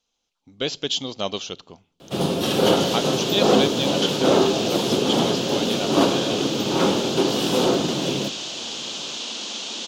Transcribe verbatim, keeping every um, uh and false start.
Bezpečnosť nadovšetko. Ak už nie zredne načítať zabezpečené spojenie na